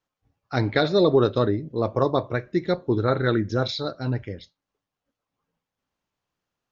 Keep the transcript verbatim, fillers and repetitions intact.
En cas de laboratori, la prova pràctica podrà realitzar-se en aquest.